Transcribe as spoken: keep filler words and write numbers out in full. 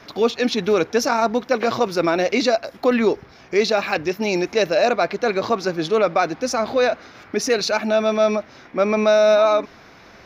تقولش امشي دور التسعة بوك تلقى خبزة، معناها إجا كل يوم إجا حد اثنين ثلاثة أربعة كي تلقى خبزة في جلولة بعد التسعة خويا ما يسالش احنا ما ما ما ما, ما